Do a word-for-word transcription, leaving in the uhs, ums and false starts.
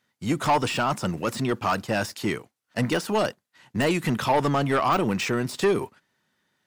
You call the shots on what's in your podcast queue. And guess what? Now you can call them on your auto insurance too.